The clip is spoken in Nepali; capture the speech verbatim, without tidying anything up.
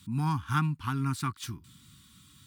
म हाम फाल्न सक्छु।